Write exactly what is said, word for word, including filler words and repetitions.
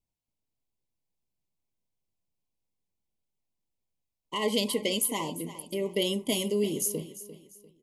A gente bem sabe, eu bem entendo isso.